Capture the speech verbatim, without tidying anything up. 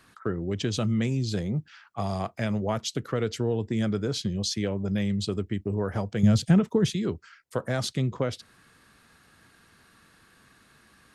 crew, which is amazing. Uh, and watch the credits roll at the end of this, and you'll see all the names of the people who are helping us. And of course, you for asking questions.